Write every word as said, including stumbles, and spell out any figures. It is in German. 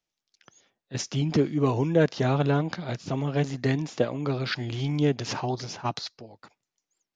Es diente über hundert Jahre lang als Sommerresidenz der ungarischen Linie des Hauses Habsburg.